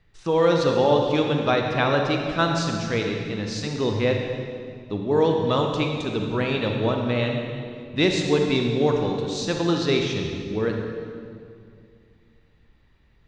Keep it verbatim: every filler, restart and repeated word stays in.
Thoras of all human vitality concentrated in a single head, the world mounting to the brain of one man, this would be mortal to civilization were it